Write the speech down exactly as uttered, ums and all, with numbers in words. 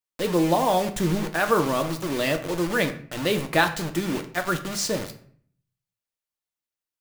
They belong to whoever rubs the lamp or the ring, and they've got to do whatever he says.